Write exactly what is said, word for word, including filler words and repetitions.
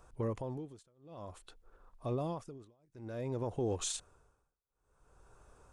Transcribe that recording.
Whereupon Wolverstone laughed, a laugh that was like the neighing of a horse.